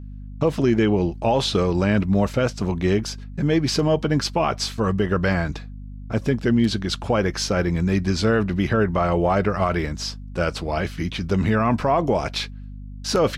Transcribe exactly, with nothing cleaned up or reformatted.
Hopefully they will also land more festival gigs and maybe some opening spots for a bigger band. I think their music is quite exciting and they deserve to be heard by a wider audience. That's why I featured them here on Prog Watch. So if